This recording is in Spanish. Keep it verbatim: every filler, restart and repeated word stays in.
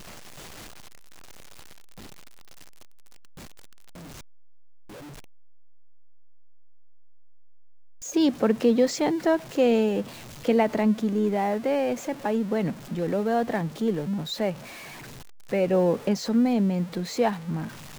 Sí, porque yo siento que, que la tranquilidad de ese país, bueno, yo lo veo tranquilo, no sé, pero eso me, me entusiasma.